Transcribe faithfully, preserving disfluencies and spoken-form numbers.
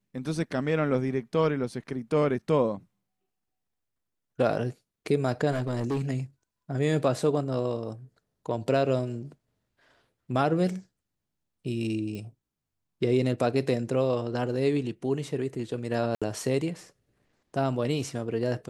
Entonces cambiaron los directores, los escritores, todo. Claro, qué macana con el Disney. A mí me pasó cuando compraron Marvel y, y ahí en el paquete entró Daredevil y Punisher, viste, que yo miraba las series. Estaban buenísimas, pero ya después